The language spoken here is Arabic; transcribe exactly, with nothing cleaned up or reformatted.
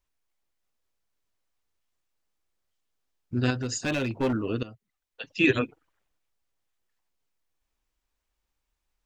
ده ده السالري كله ايه ده؟ ده كتير أوي.